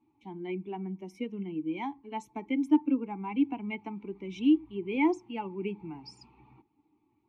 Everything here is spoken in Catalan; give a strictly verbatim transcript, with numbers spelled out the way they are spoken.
En la implementació d'una idea, les patents de programari permeten protegir idees i algoritmes.